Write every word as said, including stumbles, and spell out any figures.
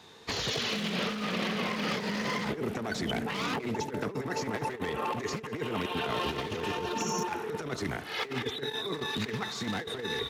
Alerta máxima. El despertador de Máxima F M. De siete a diez de la mañana. Alerta máxima. El despertador de Máxima F M.